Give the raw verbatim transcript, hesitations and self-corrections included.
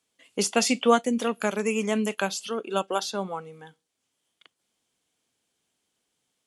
Està situat entre el carrer de Guillem de Castro i la plaça homònima.